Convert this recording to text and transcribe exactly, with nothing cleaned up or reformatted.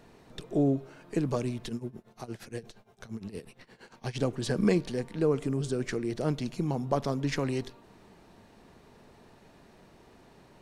u il-baritnu Alfred Camilleri. Għax dawk li semmejtlek l-ewwel kienu żewġ xogħlijiet antiki, ma mbagħad għandi xogħlijiet